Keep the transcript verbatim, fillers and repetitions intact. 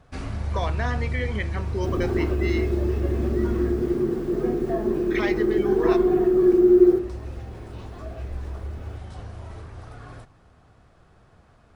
ก่อนหน้านี้ก็ยังเห็นทำตัวปกติดีใครจะไม่รู้ล่ะ